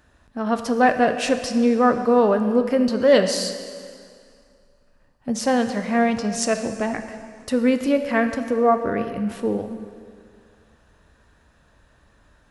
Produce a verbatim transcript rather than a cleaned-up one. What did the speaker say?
I'll have to let that trip to New York go and look into this." And Senator Harrington settled back to read the account of the robbery in full.